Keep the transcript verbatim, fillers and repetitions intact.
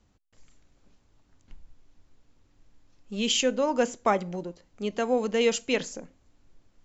еще долго спать будут не того выдаешь перса